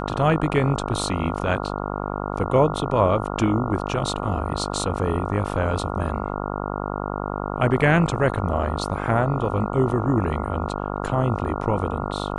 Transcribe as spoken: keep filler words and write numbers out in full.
did I begin to perceive that the gods above do with just eyes survey the affairs of men. I began to recognize the hand of an overruling and kindly providence.